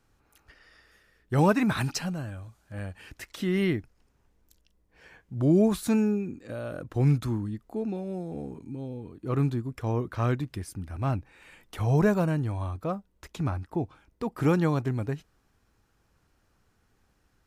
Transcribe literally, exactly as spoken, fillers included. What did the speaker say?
영화들이 많잖아요. 예, 특히 모순 어, 봄도 있고 뭐, 뭐 여름도 있고 겨울, 가을도 있겠습니다만 겨울에 관한 영화가 특히 많고 또 그런 영화들마다